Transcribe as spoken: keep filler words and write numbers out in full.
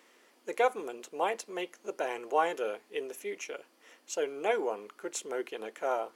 The government might make the ban wider in the future, so no one could smoke in a car.